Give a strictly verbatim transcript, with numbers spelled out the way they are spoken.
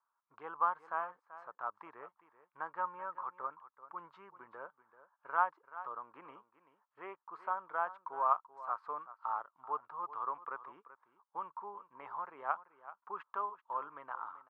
ᱜᱮᱞᱵᱟᱨ ᱥᱟᱭ ᱥᱚᱛᱟᱵᱫᱤ ᱨᱮ ᱱᱟᱜᱟᱢᱤᱭᱟᱹ ᱜᱷᱚᱴᱚᱱ ᱯᱩᱧᱡᱤ ᱵᱤᱸᱰᱟᱹ ᱨᱟᱡᱽ ᱛᱚᱨᱚᱝᱜᱤᱱᱤ ᱨᱮ ᱠᱩᱥᱟᱱ ᱨᱟᱡᱽ ᱠᱚᱣᱟᱜ ᱥᱟᱥᱚᱱ ᱟᱨ ᱵᱳᱫᱽᱫᱷᱚ ᱫᱷᱚᱨᱚᱢ ᱯᱨᱚᱛᱤ ᱩᱱᱠᱩ ᱱᱮᱦᱚᱨ ᱨᱮᱭᱟᱜ ᱯᱩᱥᱴᱟᱹᱣ ᱚᱞ ᱢᱮᱱᱟᱜᱼᱟ।